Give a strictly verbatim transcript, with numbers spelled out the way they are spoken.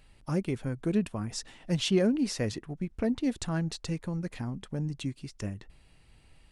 I gave her good advice, and she only says it will be plenty of time to take on the Count when the Duke is dead.